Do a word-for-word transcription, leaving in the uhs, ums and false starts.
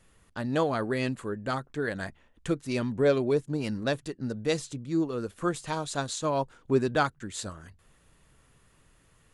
I know I ran for a doctor, and I took the umbrella with me and left it in the vestibule of the first house I saw with a doctor sign.